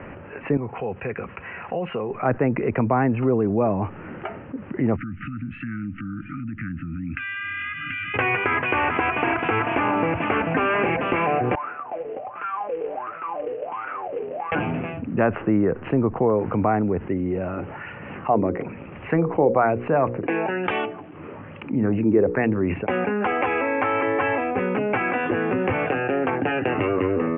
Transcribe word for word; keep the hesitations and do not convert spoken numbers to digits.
single coil pickup. Also, I think it combines really well, you know, for pleasant sound, for other kinds of things. That's the uh, single coil combined with the uh, humbucking. Single coil by itself, you know, you can get a Fendery sound.